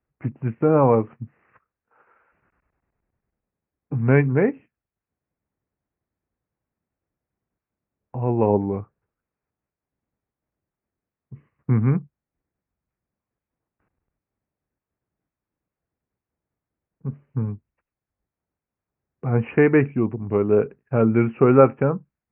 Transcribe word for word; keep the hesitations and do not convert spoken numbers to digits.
Bitlis'te ne var? Ne ne? Allah Allah. Hı hı. Hı. Ben şey bekliyordum böyle yerleri söylerken.